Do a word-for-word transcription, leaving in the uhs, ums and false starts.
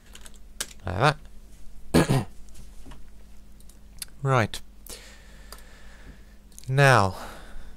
Like that. Right. Now,